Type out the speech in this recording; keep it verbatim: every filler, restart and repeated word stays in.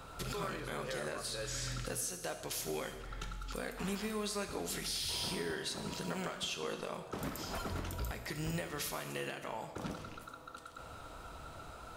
Okay, that's, that said that before. But maybe it was like over here or something. I'm not sure though. I could never find it at all.